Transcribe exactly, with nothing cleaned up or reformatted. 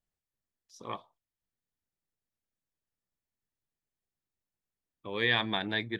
الصراحه. هو ايه يا عم عنها كبير